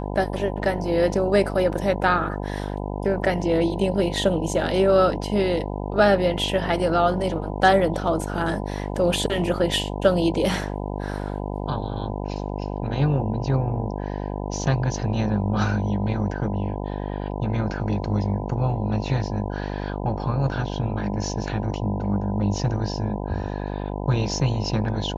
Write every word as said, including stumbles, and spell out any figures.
但是感觉就胃口也不太大，就感觉一定会剩下，因为我去外边吃海底捞的那种单人套餐，都甚至会剩一点。哦，没有，我们就三个成年人嘛，也没有特别，也没有特别多人。不过我们确实，我朋友他是买的食材都挺多的，每次都是会剩一些那个蔬